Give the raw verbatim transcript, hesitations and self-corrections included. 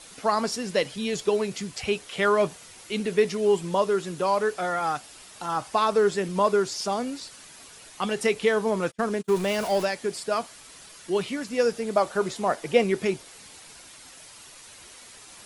promises that he is going to take care of individuals, mothers and daughters, or uh, uh, fathers and mothers' sons. I'm going to take care of them. I'm going to turn them into a man, all that good stuff. Well, here's the other thing about Kirby Smart. Again, you're paid